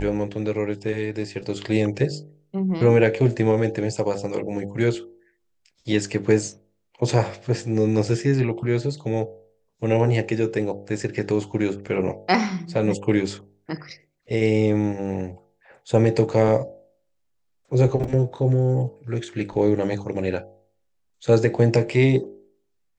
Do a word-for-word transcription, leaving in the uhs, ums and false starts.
un montón de errores de, de ciertos clientes, pero Ujú. mira que últimamente me está pasando algo muy curioso. Y es que pues, o sea, pues no, no sé si decirlo curioso, es como una manía que yo tengo, decir que todo es curioso, pero no, o sea, no es curioso. Em, o sea, me toca, o sea, ¿cómo, cómo lo explico de una mejor manera? O sea, haz de cuenta que